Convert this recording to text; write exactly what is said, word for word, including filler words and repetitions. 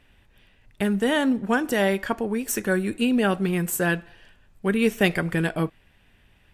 And then one day, a couple weeks ago, you emailed me and said, what do you think I'm going to open?